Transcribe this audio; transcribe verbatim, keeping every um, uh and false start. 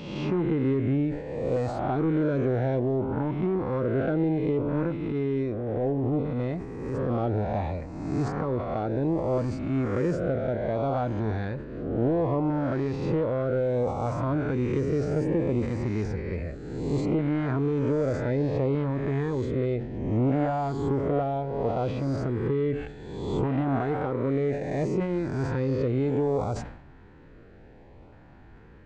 मनुष्यों के लिए भी स्पाइरुलिना जो है वो प्रोटीन और विटामिन के पूरक के रूप में इस्तेमाल होता है। इसका उत्पादन और इसकी बड़े स्तर पर पैदावार जो है वो हम बड़े अच्छे और आसान तरीके से, सस्ते तरीके से ले सकते हैं। उसके लिए हमें जो रसायन चाहिए होते हैं उसमें urea, Suphala, potassium sulphate, sodium bicarbonate ऐसे रसायन चाहिए जो